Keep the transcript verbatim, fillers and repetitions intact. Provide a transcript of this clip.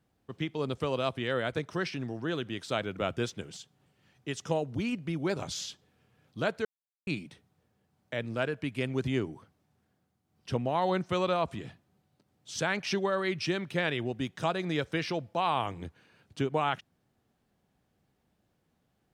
for people in the Philadelphia area. I think Christian will really be excited about this news. It's called Weed Be With Us. Let there be weed, and let it begin with you. Tomorrow in Philadelphia, Sanctuary Jim Kenny will be cutting the official bong to... Well,